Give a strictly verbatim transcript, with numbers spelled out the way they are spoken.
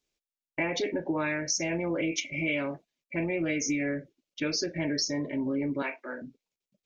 Adget McGuire, Samuel H. Hale, Henry Lazier, Joseph Henderson, and William Blackburn.